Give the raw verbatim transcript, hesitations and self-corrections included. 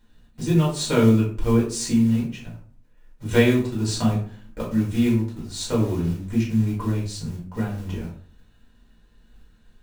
Is it not so that poets see nature, veiled to the sight, but revealed to the soul in visionary grace and grandeur?